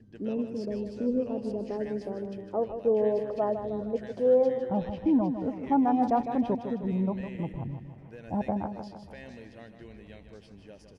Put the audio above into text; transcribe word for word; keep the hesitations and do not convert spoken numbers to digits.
Menschen oder die Zuhörer, die dabei sind, sollen auch so quasi mitgehen. Auch Kinos ist von lange das Konzept, die noch schnuppern. Er hat ein